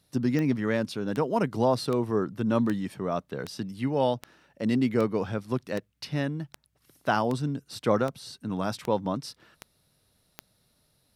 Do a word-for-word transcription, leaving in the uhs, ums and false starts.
the beginning of your answer, and I don't want to gloss over the number you threw out there. It said you all and Indiegogo have looked at ten thousand startups in the last twelve months.